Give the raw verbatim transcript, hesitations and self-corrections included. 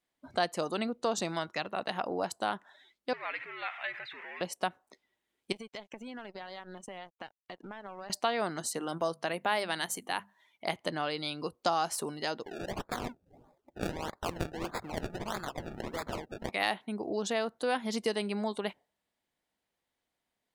Tai että se joutui niinku tosi monta kertaa tehdä uudestaan, joka oli kyllä aika surullista. Ja sitten ehkä siinä oli vielä jännä se, että, että mä en ollut edes tajunnut silloin polttaripäivänä sitä, että ne oli niinku taas suunniteltu uudestaan. Tekee niinku uusia juttuja. Ja sitten jotenkin mulla tuli